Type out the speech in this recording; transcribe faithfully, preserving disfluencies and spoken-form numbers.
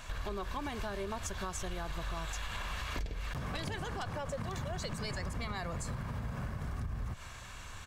Un no komentāriem atsakās arī advokāts. Vai jūs varat atklāt, kāds ir drošības līdzeklis piemērots?